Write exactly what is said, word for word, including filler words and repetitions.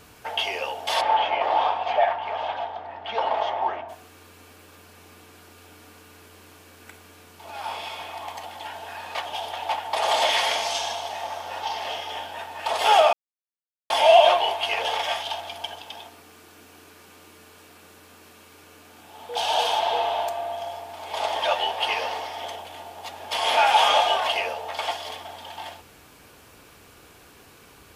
Kill, kill, spectacular. Killing spree. Double kill. Double kill. Double kill.